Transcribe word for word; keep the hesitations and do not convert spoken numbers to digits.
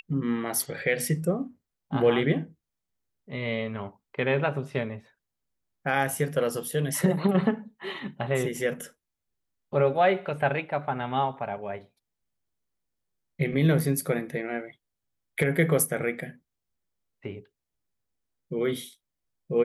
más su ejército. Ajá. Bolivia. Eh, no. ¿Querés las opciones? Ah, cierto, las opciones, ¿eh? Sí, Dale. cierto. Uruguay, Costa Rica, Panamá o Paraguay. En mil novecientos cuarenta y nueve. Creo que Costa Rica. Sí. Uy, uy,